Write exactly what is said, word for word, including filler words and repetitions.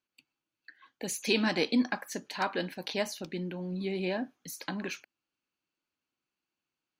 Das Thema der inakzeptablen Verkehrsverbindungen hierher ist angesprochen.